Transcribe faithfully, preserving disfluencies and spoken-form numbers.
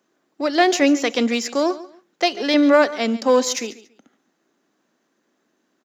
Woodlands Ring Secondary School, Teck Lim Road and Toh Street.